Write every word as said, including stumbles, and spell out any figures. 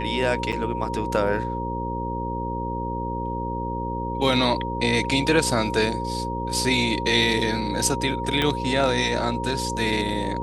¿Qué es lo que más te gusta ver? Bueno, eh, qué interesante. Sí, eh, esa tri- trilogía de antes de